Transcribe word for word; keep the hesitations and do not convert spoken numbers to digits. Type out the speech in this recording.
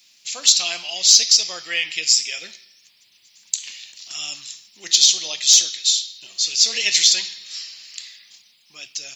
First time, all six of our grandkids together, um, which is sort of like a circus. You know, so it's sort of interesting. But uh,